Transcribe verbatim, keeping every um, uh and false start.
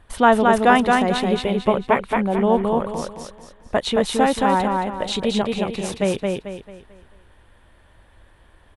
Sliver was going to say she had been brought back from the law courts, but she was so tired that she did not care to speak.